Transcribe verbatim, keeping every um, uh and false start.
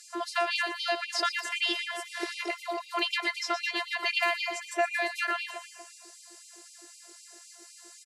Como sabía el de personas heridas, el fuego únicamente son daños materiales y se reventaron.